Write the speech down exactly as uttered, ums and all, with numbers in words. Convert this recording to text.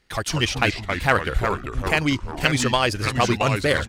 cartoonish type character. Can we can we surmise that this is probably unfair?